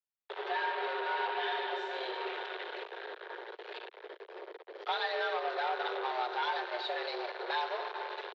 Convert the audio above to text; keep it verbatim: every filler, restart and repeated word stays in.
قال الإمام أبو داود رحمه الله تعالى في سننه باب